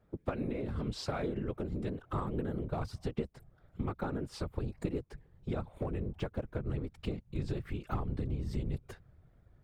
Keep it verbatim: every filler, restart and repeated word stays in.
پننہِ ہمسایہِ لُکن ہٕنٛدٮ۪ن آنگنن گاسہٕ ژٔٹِتھ، مکانن صفٲیی کٔرِتھ یا ہونٮ۪ن چکر کرنٲوِتھ کینٛہہ اضٲفی آمدنی زیٖنِتھ۔